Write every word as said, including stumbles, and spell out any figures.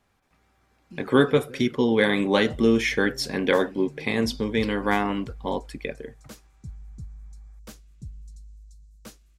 A group of people wearing light blue shirts and dark blue pants moving around all together.